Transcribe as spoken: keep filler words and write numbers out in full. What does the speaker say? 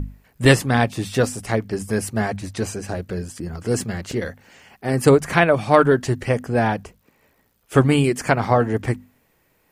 this match is just as hyped as this match is just as hyped as, you know, this match here. And so it's kind of harder to pick that. For me, it's kind of harder to pick